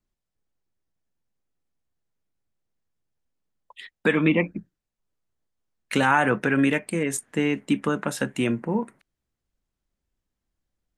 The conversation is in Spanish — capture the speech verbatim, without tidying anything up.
Pero mira, que- claro, pero mira que este tipo de pasatiempo